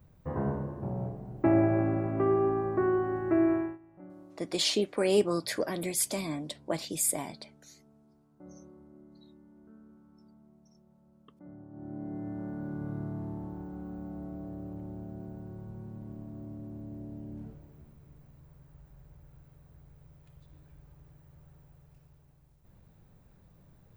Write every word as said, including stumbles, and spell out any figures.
that the sheep were able to understand what he said.